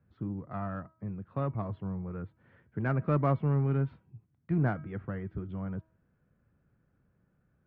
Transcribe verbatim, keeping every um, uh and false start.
who are in the Clubhouse room with us. If you're not in the Clubhouse room with us, do not be afraid to join us.